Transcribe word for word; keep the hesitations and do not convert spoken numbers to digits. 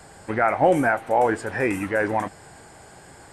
We got home that fall. He said, hey, you guys want to